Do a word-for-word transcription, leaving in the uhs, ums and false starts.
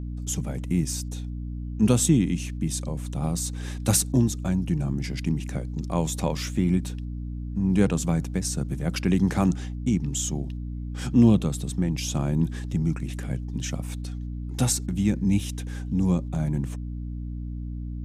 soweit ist. Das sehe ich bis auf das, dass uns ein dynamischer Stimmigkeitenaustausch fehlt, der das weit besser bewerkstelligen kann, ebenso. Nur dass das Menschsein die Möglichkeiten schafft, dass wir nicht nur einen